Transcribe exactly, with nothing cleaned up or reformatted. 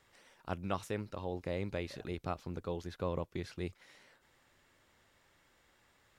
had nothing the whole game, basically, yeah. apart from the goals they scored, obviously.